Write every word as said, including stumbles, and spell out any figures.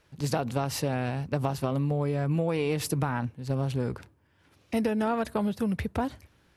Dus dat was, uh, dat was wel een mooie, mooie eerste baan. Dus dat was leuk. En daarna, wat kwam er toen op je pad?